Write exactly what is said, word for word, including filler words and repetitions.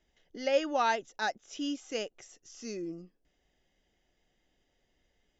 Lay white at T six soon.